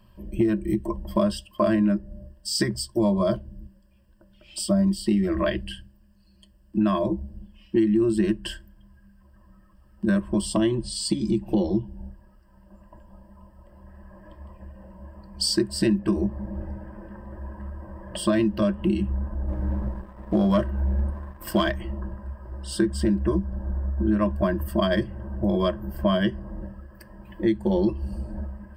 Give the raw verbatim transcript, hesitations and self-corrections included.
here equal first final six over sine c will write. Now we'll use it. Therefore sine c equal six into sine thirty over five. six into zero point five over five equal